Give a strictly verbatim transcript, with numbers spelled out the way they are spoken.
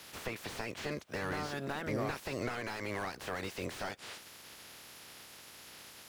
FIFA sanctioned. There no is nothing, rights. nothing, no naming rights or anything. So